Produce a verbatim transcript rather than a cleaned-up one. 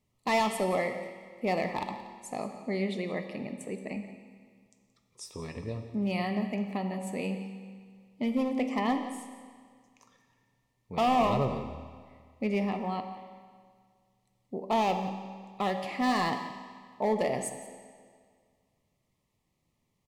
I also work the other half, so we're usually working and sleeping. That's the way to go. Yeah, nothing fun this week. Anything with the cats? We have oh, a lot of them. We do have a lot. Um, our cat, oldest,